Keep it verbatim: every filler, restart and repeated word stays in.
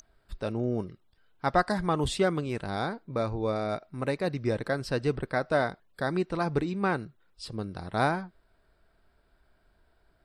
yaftanun. Apakah manusia mengira bahwa mereka dibiarkan saja berkata, kami telah beriman, sementara